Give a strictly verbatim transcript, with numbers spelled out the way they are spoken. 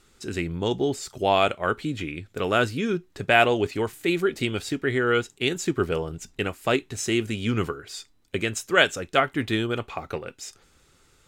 This is a mobile squad R P G that allows you to battle with your favorite team of superheroes and supervillains in a fight to save the universe against threats like Doctor Doom and Apocalypse.